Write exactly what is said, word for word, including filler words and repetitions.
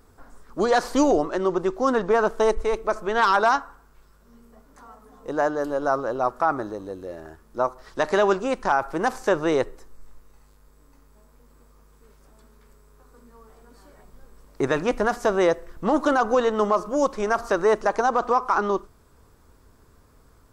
ويأسيوم انه بده يكون البيض الثيت هيك بس بناء على الارقام. لكن لو لقيتها في نفس الريت، اذا لقيتها نفس الريت ممكن اقول انه مضبوط هي نفس الريت، لكن انا بتوقع انه